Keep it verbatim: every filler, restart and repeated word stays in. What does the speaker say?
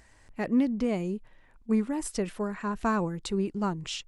At midday, we rested for a half hour to eat lunch,